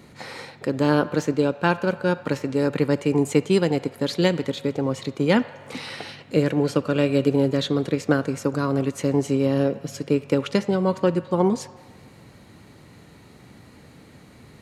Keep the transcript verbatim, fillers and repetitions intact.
Kada prasidėjo pertvarka, prasidėjo privati iniciatyva, ne tik versle, bet ir švietimo srityje. Ir mūsų kolegija devyniasdešimt antrais metais jau gauna licenciją suteikti aukštesniojo mokslo diplomus.